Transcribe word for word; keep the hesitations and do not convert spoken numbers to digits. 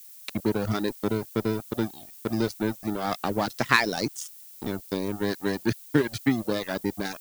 keep it a hundred for the for the for the for the listeners. You know, I, I watched the highlights. You know what I'm saying? Read read read the feedback. I did not